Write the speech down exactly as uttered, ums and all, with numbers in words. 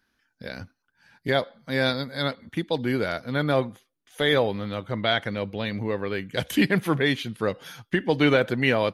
Yeah. Yeah. Yeah. And, and people do that. And then they'll fail and then they'll come back and they'll blame whoever they got the information from. People do that to me all the